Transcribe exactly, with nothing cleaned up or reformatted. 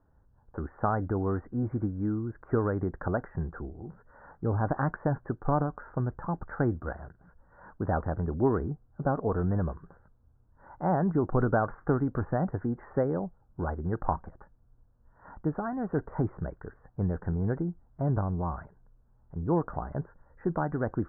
Through Sidedoor's easy-to-use, curated collection tools, you'll have access to products from the top trade brands without having to worry about order minimums. And you'll put about thirty percent of each sale right in your pocket. Designers are tastemakers in their community and online, and your clients should buy directly